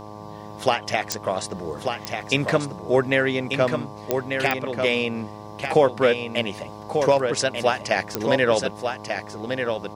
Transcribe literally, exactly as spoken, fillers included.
Flat tax across the board. Flat tax income, across the board. Ordinary income, income ordinary capital income, gain, capital corporate, gain, anything. Corporate, twelve percent flat tax. Eliminate all the flat tax. Eliminate all the